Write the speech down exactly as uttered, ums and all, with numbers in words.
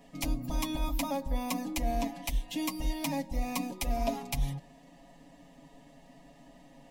Took my love for granted, treat me like that, yeah.